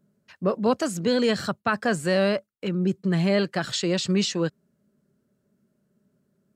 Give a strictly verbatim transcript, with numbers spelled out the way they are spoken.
בוא, בוא תסביר לי איך הפאק הזה מתנהל כך שיש מישהו